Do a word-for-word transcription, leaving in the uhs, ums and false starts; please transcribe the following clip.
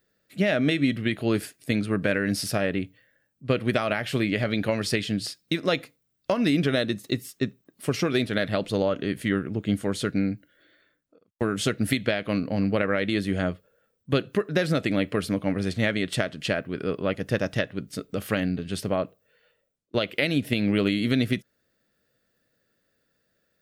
yeah, maybe it would be cool if things were better in society, but without actually having conversations. It, like on the internet, it's it's it for sure. The internet helps a lot if you're looking for certain for certain feedback on, on whatever ideas you have. But per, there's nothing like personal conversation, having a chat to chat with, uh, like a tete-a-tete with a friend, just about like anything really, even if it's